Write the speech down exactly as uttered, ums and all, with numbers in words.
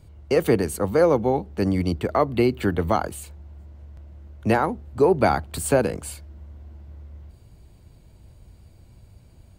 If it is available, then you need to update your device. Now, go back to Settings.